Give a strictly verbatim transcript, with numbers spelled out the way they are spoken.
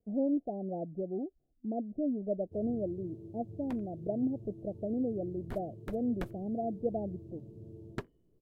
ಹುನ್ ಸಾಮ್ರಾಜ್ಯವು ಮಧ್ಯಯುಗದ ಕೊನೆಯಲ್ಲಿ ಅಸ್ಸಾಂನ ಬ್ರಹ್ಮಪುತ್ರ ಕಣಿವೆಯಲ್ಲಿದ್ದ ಒಂದು ಸಾಮ್ರಾಜ್ಯವಾಗಿತ್ತು.